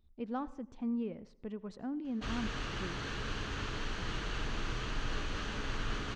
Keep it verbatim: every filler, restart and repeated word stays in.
It lasted ten years, but it was only an arms degree.